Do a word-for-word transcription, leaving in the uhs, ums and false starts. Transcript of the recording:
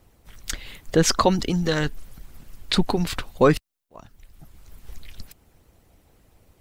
Das kommt in der Zukunft häufig vor.